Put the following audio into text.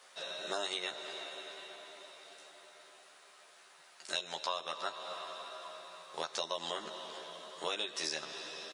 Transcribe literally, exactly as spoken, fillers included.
ما هي المطابقة والتضمن والالتزام.